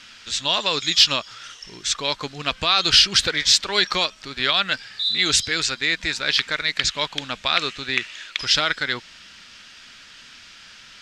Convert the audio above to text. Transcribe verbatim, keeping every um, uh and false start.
Znova odlično skokom v napadu, Šuštarič s trojko, tudi on ni uspel zadeti, zdaj že kar nekaj skokov v napadu, tudi košarkarjev.